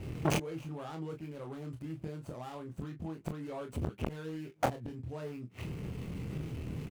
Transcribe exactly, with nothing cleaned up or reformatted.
situation where I'm looking at a Rams defense allowing three point three yards per carry, had been playing